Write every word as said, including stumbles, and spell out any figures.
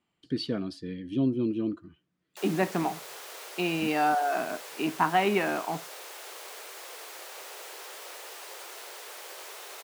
spécial, hein, c'est viande, viande, viande, quoi. Exactement. Et, euh, et pareil, euh, en